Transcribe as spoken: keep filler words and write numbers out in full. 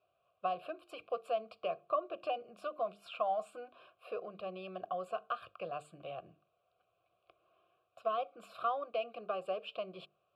weil fünfzig Prozent der kompetenten Zukunftschancen für Unternehmen außer Acht gelassen werden. Zweitens, Frauen denken bei Selbstständigkeit